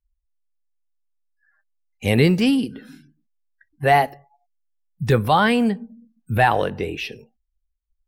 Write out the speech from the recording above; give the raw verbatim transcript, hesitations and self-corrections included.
And indeed, that divine validation